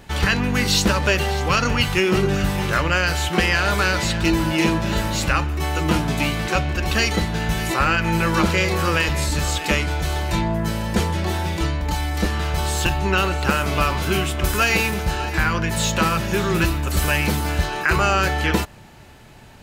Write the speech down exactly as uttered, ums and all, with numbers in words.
Can we stop it? What do we do? Don't ask me, I'm asking you. Stop the movie, cut the tape, find the rocket, let's escape. Sitting on a time bomb, who's to blame? How did it start? Who lit the flame? Am I guilty?